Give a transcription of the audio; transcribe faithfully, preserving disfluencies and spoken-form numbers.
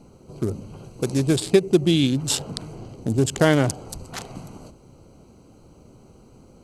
through it. But you just hit the beads and just kind of